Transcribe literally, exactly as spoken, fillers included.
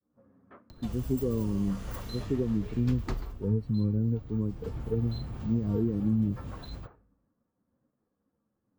Yo fui con, yo fui con mi primo, los dos somos grandes, fuimos al preestreno, ni había niños.